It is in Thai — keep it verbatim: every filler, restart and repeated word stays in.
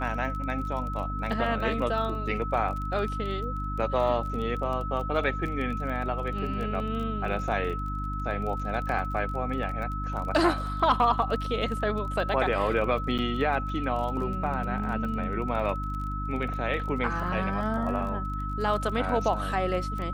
มานั่งนั่งจ้องก่อนนั่งจ้องเอ๊ะเราถูกจริงหรือเปล่าโอเคแล้วก็ทีนี้ก็ก็ก็ต้องไปขึ้นเงินใช่ไหมเราก็ไปขึ้นเงินแบบอาจจะใส่ใส่หมวกใส่หน้ากากไปเพราะไม่อยากให้นักข่าวมาถามโอเคใส่หมวกใส่หน้ากากเดี๋ยวเดี๋ยวแบบมีญาติพี่น้องลุงป้านะอาจจากไหนไม่รู้มาแบบมึงเป็นใครคุณเป็นใครนะมาขอเราเราจะไม่โทรบอกใครเลยใช่ไหม